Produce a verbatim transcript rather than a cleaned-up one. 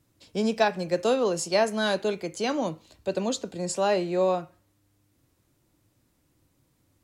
Я никак не готовилась, я знаю только тему, потому что принесла ее